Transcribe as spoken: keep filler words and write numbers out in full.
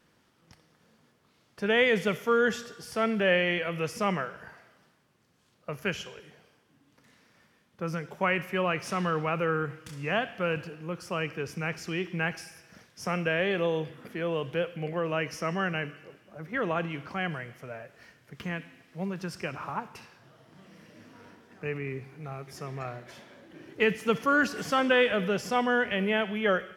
Today is the first Sunday of the summer, officially. Doesn't quite feel like summer weather yet, but it looks like this next week, next Sunday, it'll feel a bit more like summer, and I I hear a lot of you clamoring for that. If it can't, won't it just get hot? Maybe not so much. It's the first Sunday of the summer, and yet we are